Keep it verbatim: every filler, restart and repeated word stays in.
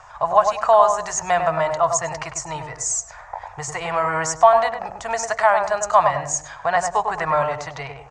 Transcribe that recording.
of what he calls the dismemberment of Saint Kitts Nevis. Mister Amory responded to Mister Carrington's comments when I spoke with him earlier today.